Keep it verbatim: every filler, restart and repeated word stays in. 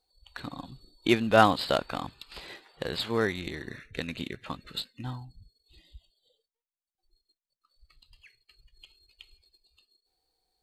com, even balance dot com. That is where you're gonna get your punk post. No.